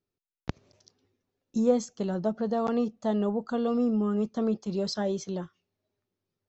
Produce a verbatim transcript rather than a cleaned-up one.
Y es que los dos protagonistas no buscan lo mismo en esta misteriosa isla.